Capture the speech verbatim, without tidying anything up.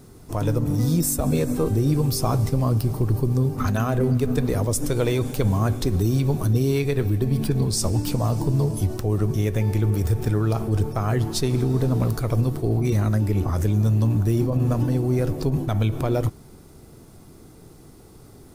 പലതും ഈ സമയത്ത് ദൈവം സാധ്യമാക്കി കൊടുക്കുന്നു. അനാരോഗ്യത്തിൻ്റെ അവസ്ഥകളെയൊക്കെ മാറ്റി ദൈവം അനേകരെ വിടുവിക്കുന്നു, സൗഖ്യമാക്കുന്നു. ഇപ്പോഴും ഏതെങ്കിലും വിധത്തിലുള്ള ഒരു താഴ്ചയിലൂടെ നമ്മൾ കടന്നു പോവുകയാണെങ്കിൽ അതിൽ നിന്നും ദൈവം നമ്മെ ഉയർത്തും. നമ്മൾ പലർ